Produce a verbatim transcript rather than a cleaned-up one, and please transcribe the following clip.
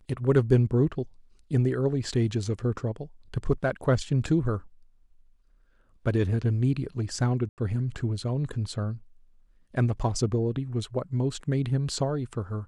It would have been brutal, in the early stages of her trouble, to put that question to her. But it had immediately sounded for him to his own concern, and the possibility was what most made him sorry for her.